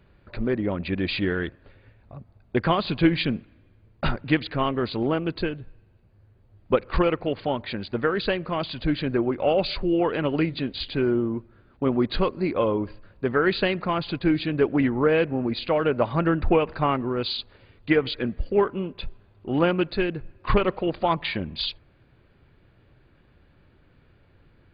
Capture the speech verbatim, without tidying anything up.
Committee on Judiciary. Uh, the Constitution gives Congress limited but critical functions. The very same Constitution that we all swore in allegiance to when we took the oath, the very same Constitution that we read when we started the one hundred twelfth Congress, gives important, limited, critical functions